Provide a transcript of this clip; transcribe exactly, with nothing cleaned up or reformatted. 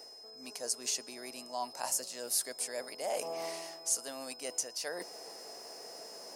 because we should be reading long passages of Scripture every day. So then when we get to church,